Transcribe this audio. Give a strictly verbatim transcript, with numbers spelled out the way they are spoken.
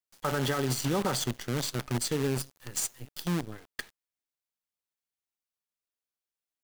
Patanjali's Yoga Sutras are considered as a key work.